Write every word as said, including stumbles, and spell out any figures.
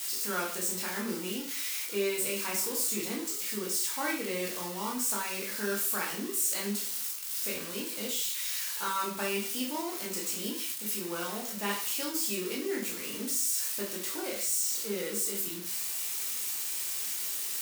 throughout this entire movie is a high school student who is targeted alongside her friends and family-ish um, by an evil entity, if you will, that kills you in your dreams. But the twist is if you